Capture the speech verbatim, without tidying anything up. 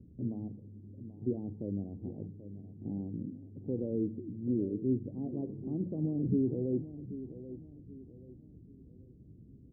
mark the iPhone that I had um, for those years. Is I, like I'm someone who's always